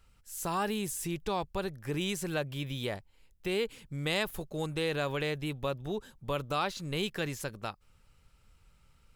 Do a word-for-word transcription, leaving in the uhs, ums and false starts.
सारी सीटा उप्पर ग्रीस लग्गी दी ऐ ते में फकोंदे रबड़ै दी बदबू बर्दाश्त नेईं करी सकदा।